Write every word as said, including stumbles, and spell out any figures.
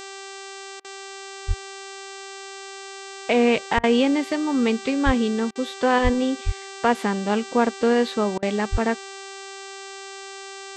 Eh, ahí en ese momento imagino justo a Dani pasando al cuarto de su abuela para